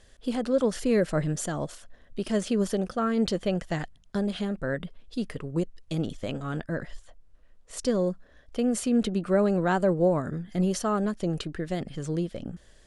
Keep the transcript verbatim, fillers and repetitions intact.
He had little fear for himself, because he was inclined to think that, unhampered, he could whip anything on earth. Still, things seemed to be growing rather warm, and he saw nothing to prevent his leaving.